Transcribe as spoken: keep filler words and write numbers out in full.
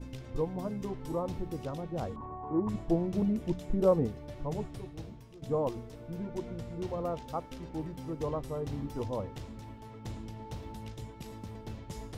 ব্রহ্মাণ্ড পুরাণ থেকে জানা যায়, এই পঙ্গুনি উত্থিরমে সমস্ত পবিত্র জল তিরুপতি তিরুমালার সাতটি পবিত্র জলাশয়ে মিলিত হয়।